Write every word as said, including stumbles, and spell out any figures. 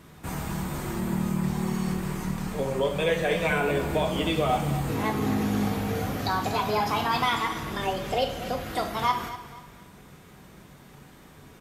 โอ้รถไม่ได้ใช้งานเลยบอกอย่างนี้ดีกว่าจอดเป็นอย่างเดียวใช้น้อยมากครับใหม่กริปทุกจุดนะครับ